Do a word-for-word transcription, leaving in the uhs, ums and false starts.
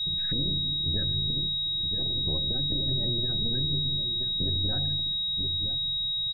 في زق زق وحدات الأنعي دائما بالفلكس بالفلكس